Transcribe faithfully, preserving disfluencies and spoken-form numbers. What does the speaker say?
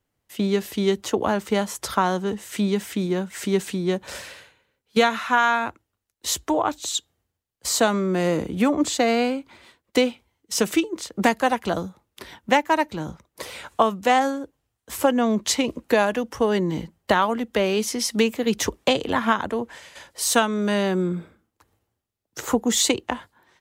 fire fire tooghalvfjerds tredive fire fire fire fire. Jeg har spurgt, som øh, Jon sagde, det så fint. Hvad gør dig glad? Hvad gør dig glad? Og hvad for nogle ting gør du på en øh, daglig basis? Hvilke ritualer har du, som øh, fokuserer